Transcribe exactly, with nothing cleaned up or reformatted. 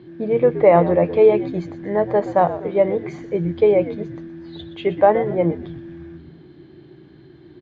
Il est le père de la kayakiste Nataša Vranjić et du kayakiste Stjepan Vranjić.